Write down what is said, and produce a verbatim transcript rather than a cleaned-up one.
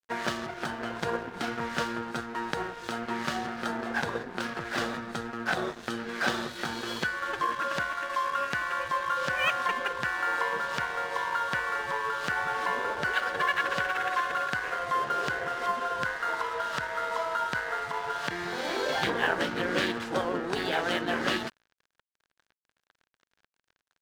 You are in the rate floor, we are in the rate.